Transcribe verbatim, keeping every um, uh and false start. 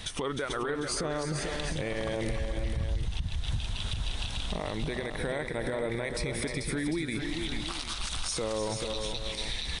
Floated down the river some, and I'm digging a crack, and I got a nineteen fifty-three Wheatie. So.